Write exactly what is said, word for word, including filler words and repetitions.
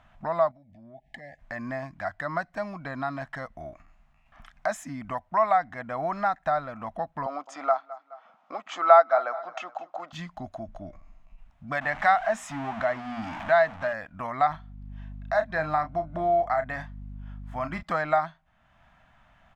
kplɔla bubuwo ke ene gake mete ŋu ɖe naneke o. Esi ɖɔkplɔla geɖewo na ta le ɖɔkpɔkplɔ ŋuti la, ŋutsu la gale kutrikuku dzi kokoko. Gbe ɖeka esi wògayi ɖade ɖɔ la, eɖe lã gbogbo aɖe. Vɔ̃ɖitɔe la,